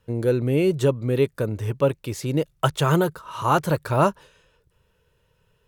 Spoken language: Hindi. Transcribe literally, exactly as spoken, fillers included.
जंगल में जब मेरे कंधे पर किसी ने अचानक हाथ रखा